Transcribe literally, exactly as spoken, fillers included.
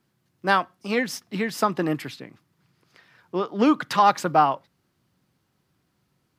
Now, here's, here's something interesting. Luke talks about